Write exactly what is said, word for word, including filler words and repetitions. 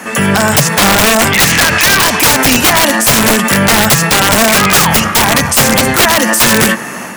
Uh, uh, it's not true. Got the attitude. Uh, uh, got the attitude of gratitude.